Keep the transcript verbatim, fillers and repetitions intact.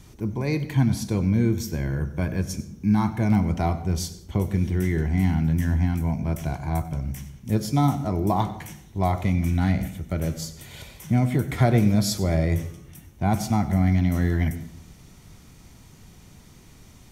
The blade kind of still moves there, but it's not gonna without this poking through your hand, and your hand won't let that happen. It's not a lock locking knife, but it's, you know, if you're cutting this way, that's not going anywhere. You're gonna